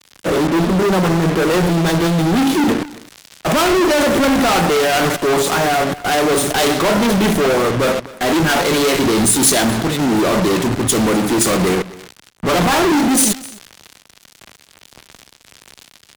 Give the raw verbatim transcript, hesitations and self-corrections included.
Basically, I'm manipulating my YouTube. Apparently, there's a credit card there, and of course, I have, I was, I got this before, but I didn't have any evidence to say I'm putting it out there to put somebody's face out there. But apparently, this